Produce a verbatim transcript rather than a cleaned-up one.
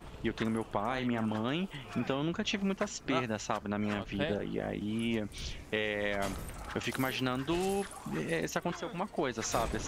E eu tenho meu pai, minha mãe, então eu nunca tive muitas perdas, sabe, na minha okay. vida. E aí, é, eu fico imaginando é, se acontecer alguma coisa, sabe?